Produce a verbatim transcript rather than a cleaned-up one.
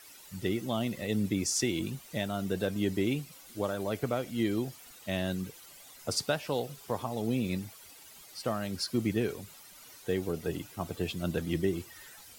Dateline N B C, and on the W B, What I Like About You, and a special for Halloween starring Scooby-Doo. They were the competition on W B.